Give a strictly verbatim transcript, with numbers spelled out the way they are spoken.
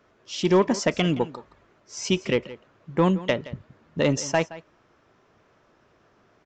She wrote a second book, Secret, Don't Tell, the encyclopedia